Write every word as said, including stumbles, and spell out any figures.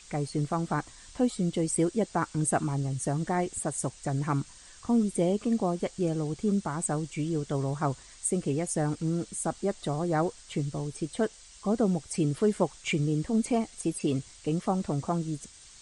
計算方法推算最少一百五十萬人上街，實屬震撼。抗議者經過一夜露天把守主要道路後，星期一上午十一左右全部撤出，嗰度目前恢復全面通車。此前警方同抗議